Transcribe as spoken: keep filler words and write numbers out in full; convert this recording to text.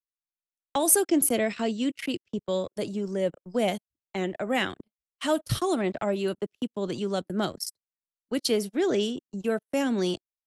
Also consider how you treat people that you live with and around. How tolerant are you of the people that you love the most, which is really your family